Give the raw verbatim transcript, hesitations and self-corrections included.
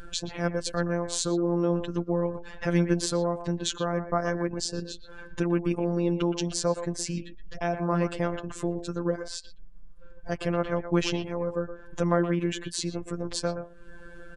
Cursed habits are now so well known to the world, having been so often described by eyewitnesses, that it would be only indulging self-conceit to add my account in full to the rest. I cannot help wishing, however, that my readers could see them for themselves.